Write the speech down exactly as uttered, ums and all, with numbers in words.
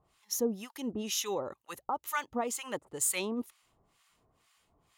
so you can be sure with upfront pricing that's the same